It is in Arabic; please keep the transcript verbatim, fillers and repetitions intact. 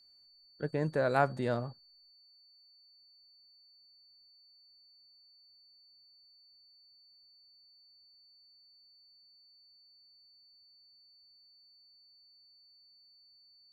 لكن انت الالعاب دي اه.